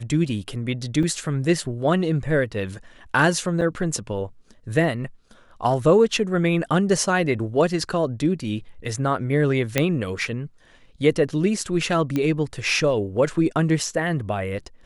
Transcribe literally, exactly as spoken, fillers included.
duty can be deduced from this one imperative as from their principle, then, although it should remain undecided what is called duty is not merely a vain notion, yet at least we shall be able to show what we understand by it